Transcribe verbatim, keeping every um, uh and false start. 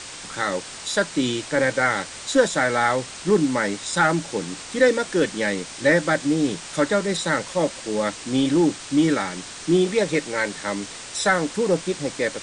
ข่าวสตรีแคนาดาเสื้อสายลาวรุ่นใหม่สามคนที่ได้มาเกิดใหญ่และบัดนี้เขาเจ้าได้สร้างครอบครัวมีลูกมีหลานมีเวียกเฮ็ดงานทำสร้างธุรกิจให้แก่